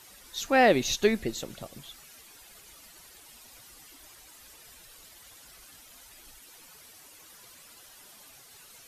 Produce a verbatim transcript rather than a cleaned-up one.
I swear he's stupid sometimes.